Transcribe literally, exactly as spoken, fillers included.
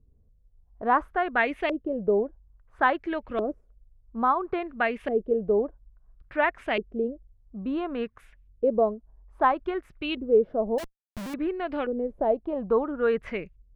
রাস্তায় বাইসাইকেল দৌড়, cyclocross, mountain bicycle দৌড়, ট্র্যাক সাইক্লিং, বিএমএক্স এবং সাইকেল স্পিডওয়ে সহ বিভিন্ন ধরনের সাইকেল দৌড় রয়েছে।